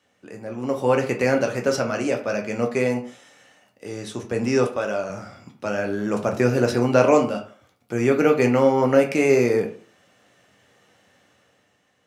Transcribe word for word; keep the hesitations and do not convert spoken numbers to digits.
En algunos jugadores que tengan tarjetas amarillas para que no queden eh, suspendidos para, para los partidos de la segunda ronda. Pero yo creo que no, no hay que